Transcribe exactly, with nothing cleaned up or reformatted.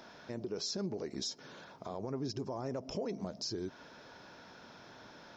And at assemblies, uh, one of his divine appointments is